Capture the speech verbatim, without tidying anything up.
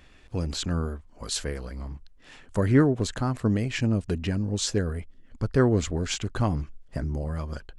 Flint's nerve was failing him, for here was confirmation of the general's theory, but there was worse to come, and more of it.